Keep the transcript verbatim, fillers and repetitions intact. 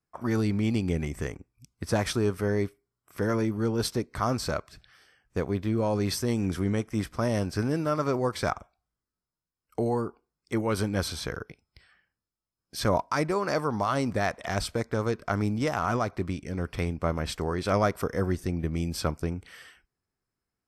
really meaning anything. It's actually a very fairly realistic concept that we do all these things, we make these plans, and then none of it works out. Or it wasn't necessary. So I don't ever mind that aspect of it. I mean, yeah, I like to be entertained by my stories. I like for everything to mean something.